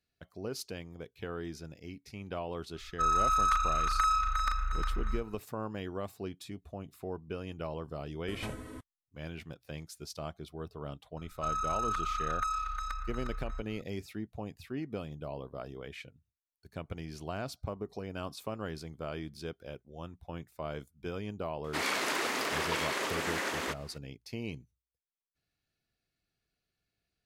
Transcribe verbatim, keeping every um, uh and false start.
listing that carries an eighteen dollars a share reference price, which would give the firm a roughly two point four billion dollars valuation. Management thinks the stock is worth around twenty-five dollars a share, giving the company a three point three billion dollars valuation. The company's last publicly announced fundraising valued Zip at one point five billion dollars as of October two thousand eighteen.